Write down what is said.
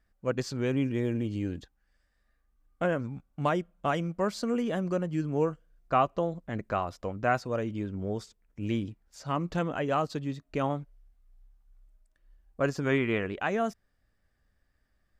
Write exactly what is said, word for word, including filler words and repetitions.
but it's very rarely used. Um, my I'm personally I'm gonna use more kato and kasto. That's what I use mostly. Sometimes I also use kyon, but it's very rarely. I also